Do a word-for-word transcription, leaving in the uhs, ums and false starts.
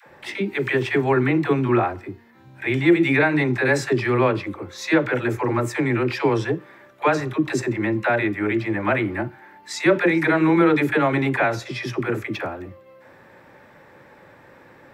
e piacevolmente ondulati, rilievi di grande interesse geologico sia per le formazioni rocciose, quasi tutte sedimentarie di origine marina, sia per il gran numero di fenomeni carsici superficiali.